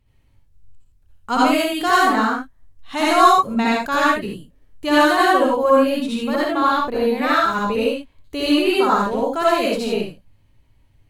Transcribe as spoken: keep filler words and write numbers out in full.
અમેરિકાના હેનોક મેકાર્ટી ત્યાંના લોકોને જીવનમાં પ્રેરણા આપે તેવી વાતો કહે છે.